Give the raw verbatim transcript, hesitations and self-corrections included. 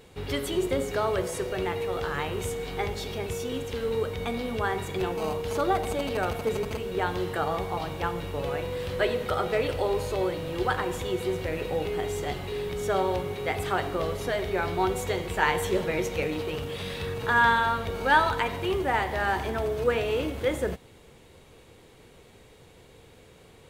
Jyoti, this girl with supernatural eyes, and she can see through anyone's inner world. So let's say you're a physically young girl or young boy, but you've got a very old soul in you. What I see is this very old person. So that's how it goes. So if you're a monster inside, I see a very scary thing. Um, well, I think that uh, in a way, this is a